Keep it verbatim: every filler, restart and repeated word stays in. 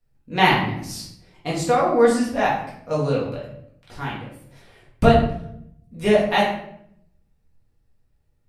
madness. And Star Wars is back a little bit, kind of. But the at